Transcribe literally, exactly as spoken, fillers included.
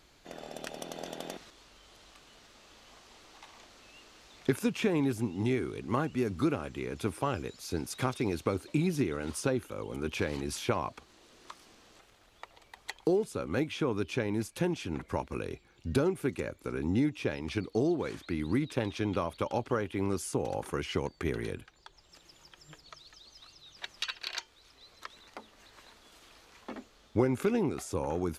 If the chain isn't new, it might be a good idea to file it, since cutting is both easier and safer when the chain is sharp. Also, make sure the chain is tensioned properly. Don't forget that a new chain should always be retensioned after operating the saw for a short period. When filling the saw with